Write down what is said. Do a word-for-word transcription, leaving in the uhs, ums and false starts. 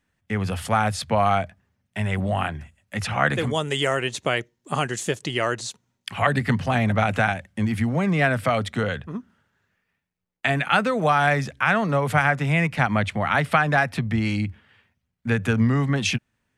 it was a flat spot, and they won. It's hard to They com- won the yardage by one hundred fifty yards. Hard to complain about that. And if you win the N F L, it's good. Mm-hmm. And otherwise, I don't know if I have to handicap much more. I find that to be that the movement should